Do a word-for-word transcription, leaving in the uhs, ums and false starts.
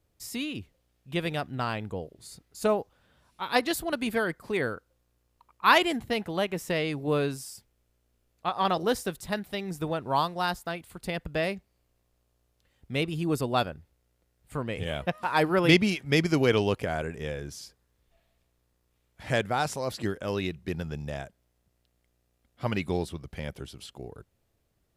C, giving up nine goals. So I just want to be very clear. I didn't think Lagacé was on a list of ten things that went wrong last night for Tampa Bay. Maybe he was eleven for me. Yeah. I really maybe maybe the way to look at it is, had Vasilevsky or Elliott been in the net, how many goals would the Panthers have scored?